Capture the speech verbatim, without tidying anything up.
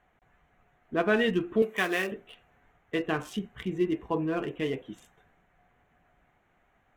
La vallée de Pont-Calelc est un site prisé des promeneurs et kayakistes.